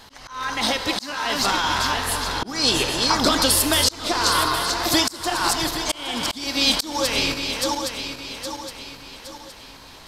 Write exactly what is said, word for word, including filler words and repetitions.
Unhappy drivers, we are going to smash the car, fix it up, and give it away.